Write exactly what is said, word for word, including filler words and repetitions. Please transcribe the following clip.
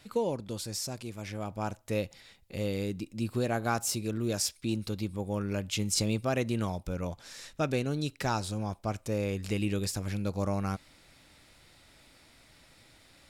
Ricordo se Saki faceva parte eh, di, di quei ragazzi che lui ha spinto tipo con l'agenzia, mi pare di no, però vabbè, in ogni caso, ma a parte il delirio che sta facendo Corona,